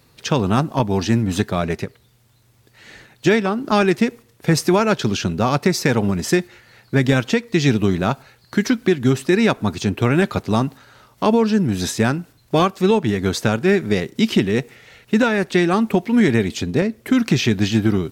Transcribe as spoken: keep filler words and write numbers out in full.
Çalınan aborjin müzik aleti. Ceylan aleti festival açılışında ateş seremonisi ve gerçek dijiriduyla küçük bir gösteri yapmak için törene katılan aborjin müzisyen Bart Willoughby'ye gösterdi ve ikili Hidayet Ceylan toplum üyeleri içinde Türk işi dijidiru